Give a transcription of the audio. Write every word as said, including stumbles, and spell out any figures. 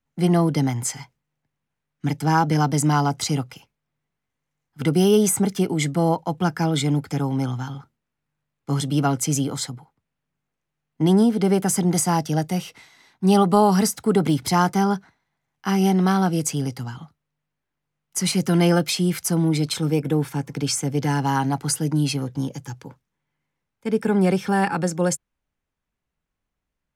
vinou demence. Mrtvá byla bezmála tři roky. V době její smrti už Bo oplakal ženu, kterou miloval. Pohřbíval cizí osobu. Nyní v sedmdesáti devíti letech měl Bo hrstku dobrých přátel a jen mála věcí litoval. Což je to nejlepší, v co může člověk doufat, když se vydává na poslední životní etapu. Tedy kromě rychlé a bezbolestné